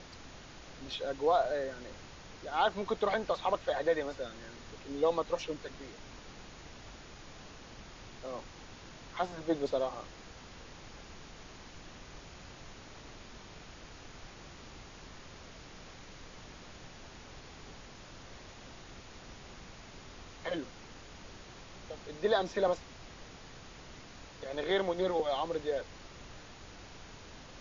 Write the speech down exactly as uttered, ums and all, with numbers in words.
مش اجواء يعني, يعني عارف ممكن تروح انت واصحابك في اعدادي مثلا يعني, لكن لو ما تروحش وانت كبير. اه حاسس بيك بصراحه. حلو. طب ادي لي امثله مثلا, يعني غير منير وعمرو دياب.